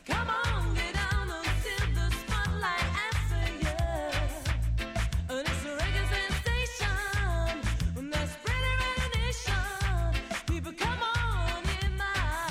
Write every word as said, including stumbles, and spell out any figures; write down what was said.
Come on, get down until the spotlight answer you. And it's a reggae sensation, that's spreading recognition. People, come on.